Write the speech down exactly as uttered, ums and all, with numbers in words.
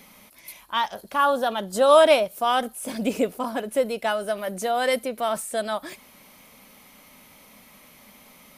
A causa maggiore, forza di forze di causa maggiore ti possono